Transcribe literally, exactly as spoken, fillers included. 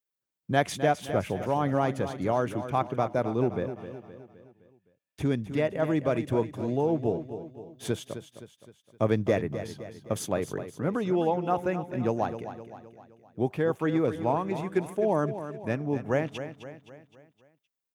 Next step, special drawing rights, S D Rs, we've talked about that a little bit. To indebt everybody to a global system of indebtedness, of slavery. Remember, you will own nothing and you'll like it. We'll care for you as long as you conform, then we'll grant you.